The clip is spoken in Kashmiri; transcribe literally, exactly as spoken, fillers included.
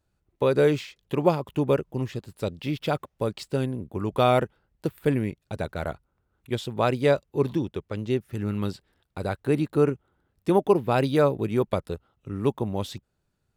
پٲدٲیش تٔرۄَہ اکتوبر کنۄہ شیتھ تہٕ ژتٔجی چھےٚ اکھ پاکستٲنۍ گلوکار تہٕ فلمی اداکارہ یۄسہ واریاہ اردو تہٕ پنجابی فلمن منٛز اداکٲری کٔر تمو کوٚر واریاہو ؤرۍیَو پتہٕ لوٗکہٕ موسیٖقی